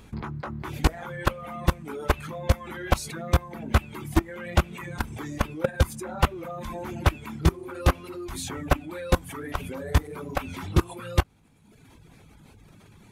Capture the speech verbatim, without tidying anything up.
Carry on the cornerstone, fearing you'll be left alone. Who will lose, who will prevail? Who will